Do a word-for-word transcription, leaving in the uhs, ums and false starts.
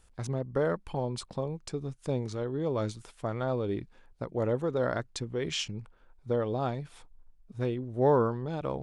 As my bare palms clung to the things, I realized with finality that whatever their activation, their life, they were metal.